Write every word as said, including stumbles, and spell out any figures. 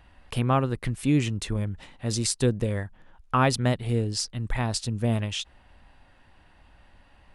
came out of the confusion to him as he stood there. Eyes met his and passed and vanished.